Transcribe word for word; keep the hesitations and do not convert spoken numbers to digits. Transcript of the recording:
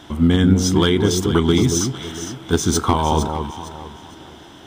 Min's latest release. This is called